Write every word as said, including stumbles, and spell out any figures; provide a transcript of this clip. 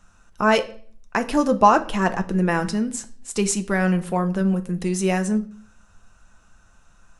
I I killed a bobcat up in the mountains, Stacy Brown informed them with enthusiasm.